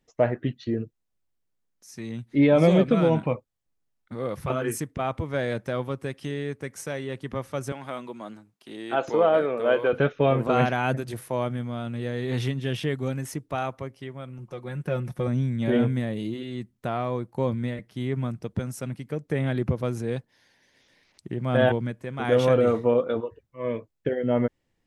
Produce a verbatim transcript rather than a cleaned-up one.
estar repetindo. Sim. E ama é Mas, ô, muito bom, mano, pô. ô, Fala falando aí. desse papo, velho, até eu vou ter que, ter que sair aqui pra fazer um rango, mano. Que, Ah, pô, suave, velho, mano. Vai, deu tô, até tô fome também. varado de fome, mano. E aí a gente já chegou nesse papo aqui, mano. Não tô aguentando. Tô falando em Sim. inhame aí e tal, e comer aqui, mano. Tô pensando o que que eu tenho ali pra fazer. E, mano, É, vou meter marcha demorou. ali. Eu vou, eu vou ter que terminar